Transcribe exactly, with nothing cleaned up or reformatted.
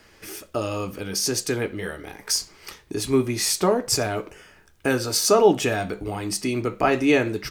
of an assistant at Miramax. This movie starts out as a subtle jab at Weinstein, but by the end, the